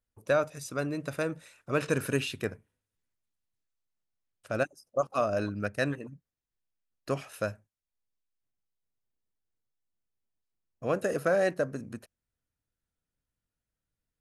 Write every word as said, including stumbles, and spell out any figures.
وبتاع، وتحس بقى ان انت فاهم عملت ريفرش كده. فلا الصراحه المكان هناك تحفه. هو انت فاهم انت بت... بت...